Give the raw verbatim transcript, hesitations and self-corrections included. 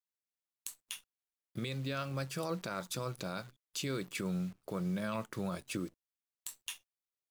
Min dyang macol tar col tar tye ocung kun neno tung acuc.